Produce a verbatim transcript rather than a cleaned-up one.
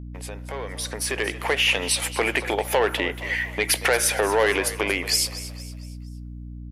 and poems consider questions of political authority and express her royalist beliefs.